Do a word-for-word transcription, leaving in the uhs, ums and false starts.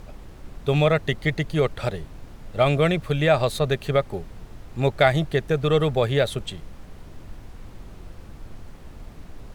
ତୁମର ଟିକି ଟିକି ଓଠରେ, ରଙ୍ଗଣୀ ଫୁଲିଆ ହସ ଦେଖିବାକୁ, ମୁଁ କାହିଁ କେତେ ଦୂରରୁ ବହି ଆସୁଚି ।